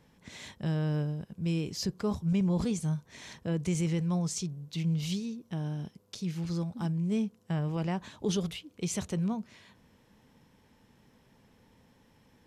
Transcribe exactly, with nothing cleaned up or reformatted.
Euh, mais ce corps mémorise hein, euh, des événements aussi d'une vie euh, qui vous ont amené euh, voilà, aujourd'hui et certainement